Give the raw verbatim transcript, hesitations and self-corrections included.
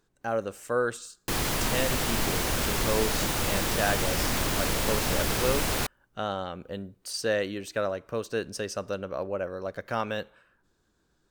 out of the first ten people to post and tag us, like post the episode, um, and say, you just gotta like post it and say something about whatever, like a comment